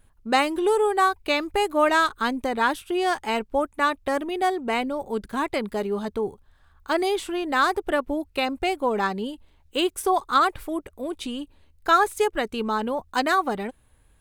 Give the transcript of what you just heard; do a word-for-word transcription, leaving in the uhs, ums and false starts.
બેંગલુરુના કેમ્પેગૌડા આંતરરાષ્ટ્રીય એરપોર્ટના ટર્મિનલ બેનું ઉદ્ઘાટન કર્યું હતું અને શ્રી નાદપ્રભુ કેમ્પેગૌડાની એકસો આઠ ફૂટ ઊંચી કાંસ્ય પ્રતિમાનું અનાવરણ